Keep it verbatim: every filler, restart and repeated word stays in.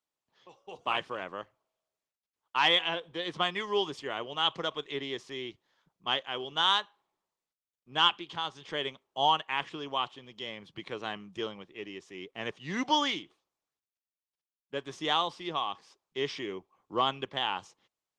Bye forever. I uh, it's my new rule this year. I will not put up with idiocy. My I will not not be concentrating on actually watching the games because I'm dealing with idiocy. And if you believe that the Seattle Seahawks issue run to pass